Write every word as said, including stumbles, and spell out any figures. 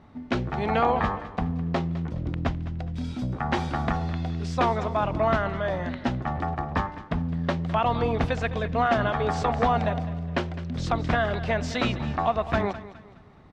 You know, this song is about a blind man. If I don't mean physically blind, I mean someone that sometimes can see other things